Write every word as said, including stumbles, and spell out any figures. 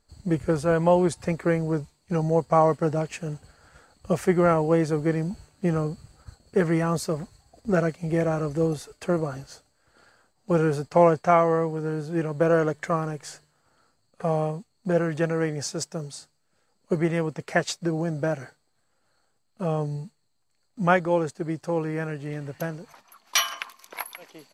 because I'm always tinkering with, you know, more power production, of figuring out ways of getting, you know, every ounce of that I can get out of those turbines. Whether it's a taller tower, whether it's, you know, better electronics, uh, better generating systems, or being able to catch the wind better. Um, my goal is to be totally energy independent.